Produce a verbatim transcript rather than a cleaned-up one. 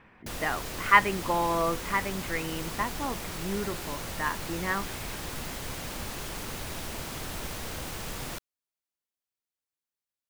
So having goals, having dreams, that's all beautiful stuff, you know?